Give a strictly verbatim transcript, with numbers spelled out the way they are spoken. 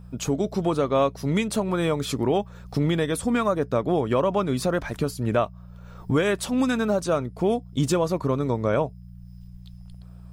조국 후보자가 국민청문회 형식으로 국민에게 소명하겠다고 여러 번 의사를 밝혔습니다. 왜 청문회는 하지 않고 이제 와서 그러는 건가요?